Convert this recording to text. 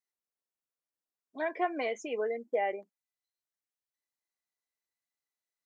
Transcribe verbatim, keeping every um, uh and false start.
Anche a me, sì, volentieri.